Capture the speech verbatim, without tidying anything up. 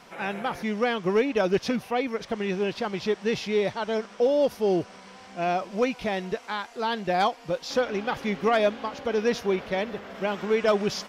and Matthew Raungarido, the two favourites coming into the championship this year, had an awful uh, weekend at Landau, but certainly Matthew Graham much better this weekend. Raungarido was